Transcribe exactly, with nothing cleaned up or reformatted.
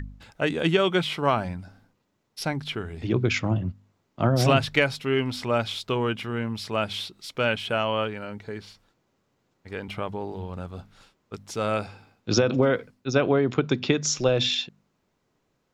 A, a yoga shrine. Sanctuary. A yoga shrine. All right. Slash guest room, slash storage room, slash spare shower, you know, in case I get in trouble or whatever. But uh, is that where is that where you put the kids slash